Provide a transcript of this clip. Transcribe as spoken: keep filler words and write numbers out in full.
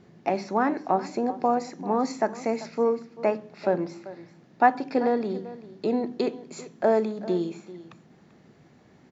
As one of Singapore's most successful tech firms, particularly in its early days.